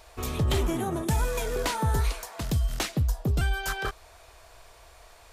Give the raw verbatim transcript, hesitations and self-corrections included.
이대로만